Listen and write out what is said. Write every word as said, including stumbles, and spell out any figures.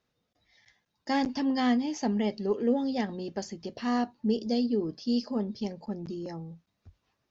การทำงานให้สำเร็จลุล่วงอย่างมีประสิทธิภาพมิได้อยู่ที่คนเพียงคนเดียว